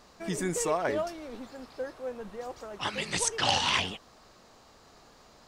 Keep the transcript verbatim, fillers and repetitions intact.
He's inside. Kill you. He's been circling the jail for like I'm in the sky.